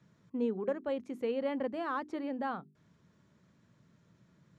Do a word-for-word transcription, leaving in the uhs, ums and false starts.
நீ உடற்பயிற்சி செய்யறன்றதே ஆச்சரியம்தான்.